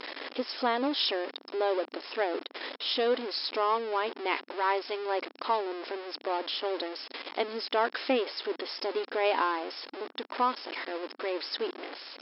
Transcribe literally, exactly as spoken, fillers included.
His flannel shirt, low at the throat, showed his strong white neck rising like a column from his broad shoulders, and his dark face with the steady gray eyes looked across at her with grave sweetness.